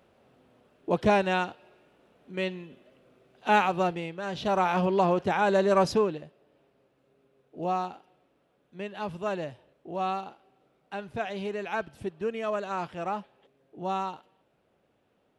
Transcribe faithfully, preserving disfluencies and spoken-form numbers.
وكان من أعظم ما شرعه الله تعالى لرسوله ومن أفضله وأنفعه للعبد في الدنيا والآخرة،